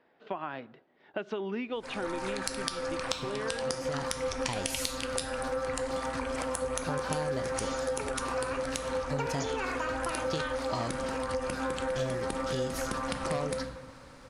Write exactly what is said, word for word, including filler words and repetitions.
justified. That's a legal term. It means to be declared. And is called